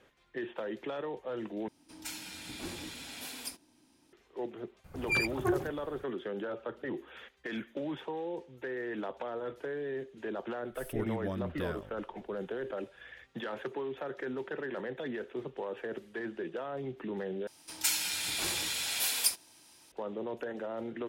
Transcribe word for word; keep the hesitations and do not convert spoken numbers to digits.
está ahí claro algún... Lo que busca hacer la resolución ya está activo. El uso de la parte de, de la planta, que no es la flor, o sea, el componente vegetal, ya se puede usar, que es lo que reglamenta, y esto se puede hacer desde ya, incluso cuando no tengan los